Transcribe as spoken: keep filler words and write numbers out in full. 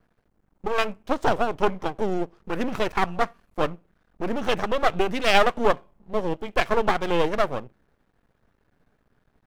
มึงลองทดสอบความอดทนของกูเหมือนที่มึงเคยทำปะฝนเหมือนที่มึงเคยทำเมื่อแบบเดือนที่แล้วแล้วกูแบบโมโหปิ๊งแตกเข้าโรงพยาบาลไปเลยใช่ป่ะฝน